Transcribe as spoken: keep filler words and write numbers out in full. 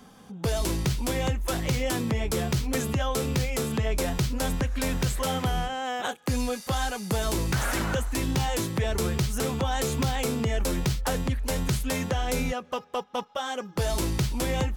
Белла, мы альфа и омега, мы сделаны из лего, нас так любят слова. А ты мой парабеллум, всегда стреляешь первый, взрываешь мои нервы, от них нет и следа, и я па-па-па-парабеллум. Мы альфа